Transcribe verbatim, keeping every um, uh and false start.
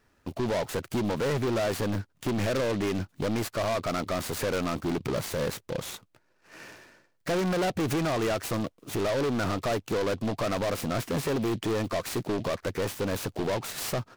kuvaukset Kimmo Vehviläisen, Kim Heroldin ja Miska Haakanan kanssa Serenan kylpylässä Espoossa. Kävimme läpi finaalijakson, sillä olimmehan kaikki olleet mukana varsinaisten selviytyjien kaksi kuukautta kestäneessä kuvauksessa